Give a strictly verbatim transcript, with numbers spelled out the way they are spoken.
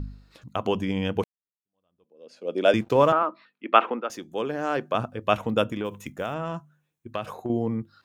από την εποχή του ποδόσφαιρο. Δηλαδή τώρα υπάρχουν τα συμβόλαια, υπά, υπάρχουν τα τηλεοπτικά, υπάρχουν